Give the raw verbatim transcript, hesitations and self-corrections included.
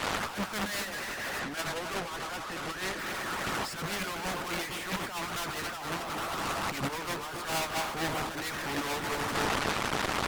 अंत में मैं बोधो भाषा से जुड़े सभी लोगों को ये शुभकामना देता हूँ कि बोधो भाषा खूब चले फूलो,